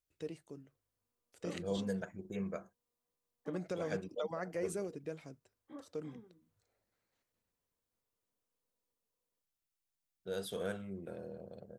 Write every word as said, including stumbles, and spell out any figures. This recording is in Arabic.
التاريخ كله، في تاريخ اللي هو من البشريه. الناحيتين بقى. طب انت لو واحد هت... لو معاك وواحد جايزه كله. وتديها لحد، تختار مين؟ ده سؤال آه،